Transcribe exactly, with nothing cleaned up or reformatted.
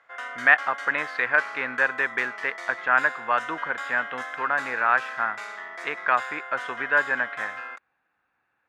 ਮੈਂ ਆਪਣੇ ਸਿਹਤ ਕੇਂਦਰ ਦੇ ਬਿੱਲ 'ਤੇ ਅਚਾਨਕ ਵਾਧੂ ਖਰਚਿਆਂ ਤੋਂ ਥੋੜ੍ਹਾ ਨਿਰਾਸ਼ ਹਾਂ। ਇਹ ਕਾਫ਼ੀ ਅਸੁਵਿਧਾਜਨਕ ਹੈ।